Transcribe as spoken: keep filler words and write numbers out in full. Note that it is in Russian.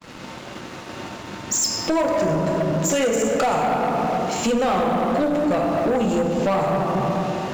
Спортинг ЦСКА. Финал Кубка УЕФА.